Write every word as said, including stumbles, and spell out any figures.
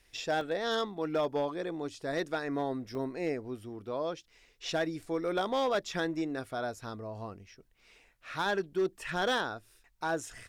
شرعه هم ملا باقر مجتهد و امام جمعه حضور داشت، شریف العلماء و چندین نفر از همراهانشون. هر دو طرف از